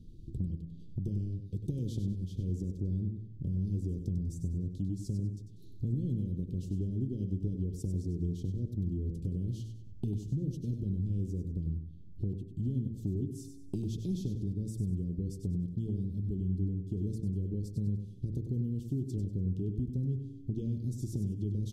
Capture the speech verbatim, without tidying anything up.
meg. De egy teljesen más helyzet van Isaiah Thomasnál, aki viszont, ez nagyon érdekes, ugye a liga egyik legjobb szerződése hat milliót keres, és most ebben a helyzetben, hogy jön Fultz, és esetleg azt mondja a Boston, mert nyilván ebből indulunk ki, hogy azt mondja a Boston, hogy hát akkor mi most Fultzra akarunk építeni, ugye azt hiszem egy adás